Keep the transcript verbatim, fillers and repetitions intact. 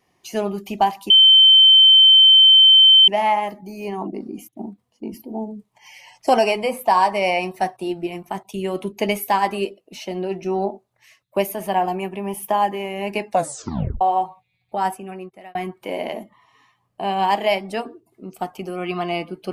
ci sono tutti i parchi verdi, no, bellissimo, sì, stupendo. Solo che d'estate è infattibile, infatti io tutte le estati scendo giù, questa sarà la mia prima estate che passerò quasi non interamente eh, a Reggio, infatti dovrò rimanere tutto